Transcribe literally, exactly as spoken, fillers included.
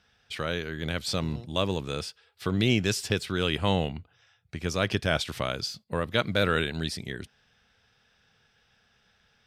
right? You're going to have some mm-hmm. level of this. For me, this hits really home because I catastrophize, or I've gotten better at it in recent years.